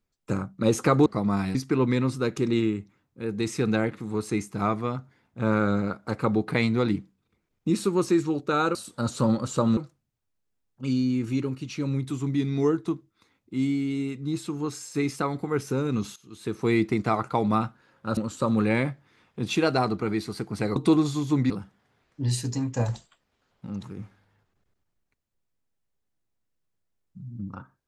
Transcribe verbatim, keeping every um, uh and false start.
Tá, mas acabou, calma, mas pelo menos daquele, eh, desse andar que você estava, ah, acabou caindo ali. Nisso vocês voltaram a sua, a sua e viram que tinha muito zumbi morto. E nisso vocês estavam conversando. Você foi tentar acalmar a sua mulher. Tira dado pra ver se você consegue. Todos os zumbis lá. Deixa eu tentar. Vamos ver. Vamos lá.